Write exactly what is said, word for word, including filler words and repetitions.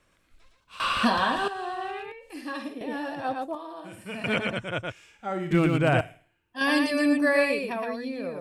Hi. Yeah, applause. How are you doing today? I'm doing great. How are you?